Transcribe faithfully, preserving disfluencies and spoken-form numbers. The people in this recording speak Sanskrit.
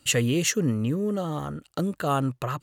विषयेषु न्यूनान् अङ्कान् प्राप्तवान्।